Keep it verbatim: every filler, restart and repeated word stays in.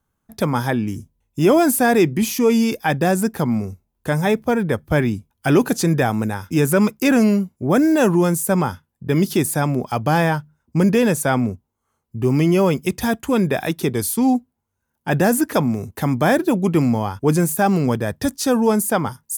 ta muhalli. Yawan sare bishiyoyi a dazukanmu kan haifar da fari a lokacin damuna, ya zama irin wannan ruwan sama da muke samu a baya mun daina samu, domin yawan itatuwan da ake da su a dazukanmu kan bayar da gudunmawa wajen samun wadataccen ruwan sama.